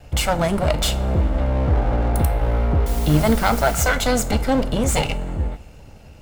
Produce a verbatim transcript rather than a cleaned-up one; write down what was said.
natural language. Even complex searches become easy.